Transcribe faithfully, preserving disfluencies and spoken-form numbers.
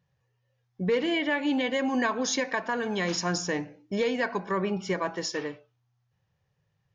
Bere eragin eremu nagusia Katalunia izan zen, Lleidako probintzia batez ere.